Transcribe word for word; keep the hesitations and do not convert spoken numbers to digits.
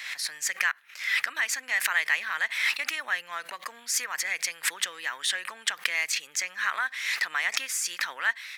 信息㗎。咁喺新嘅法例底下呢，一啲為外國公司或者係政府做遊說工作嘅前政客啦，同埋一啲試圖呢